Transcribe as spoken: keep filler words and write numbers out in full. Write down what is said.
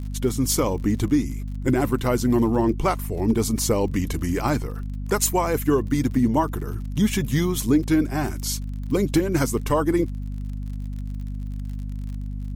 doesn't sell B two B, and advertising on the wrong platform doesn't sell B two B either. That's why if you're a B two B marketer, you should use LinkedIn ads. LinkedIn has the targeting